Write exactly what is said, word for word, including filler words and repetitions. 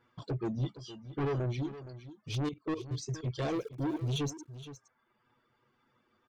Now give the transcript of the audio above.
orthopédique, urologie, gynéco-obstétricale ou digestive.